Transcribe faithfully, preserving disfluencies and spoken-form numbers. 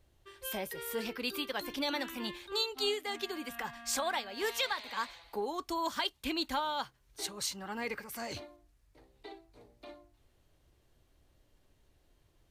せいぜい数百リツイートが関の山のくせに人気ユーザー気取りですか？将来は ユーチューバー ってか？強盗入ってみた。調子乗らないでください。